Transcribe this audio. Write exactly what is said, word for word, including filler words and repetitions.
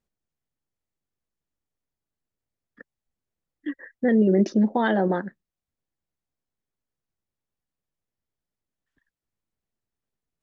那你们听话了吗？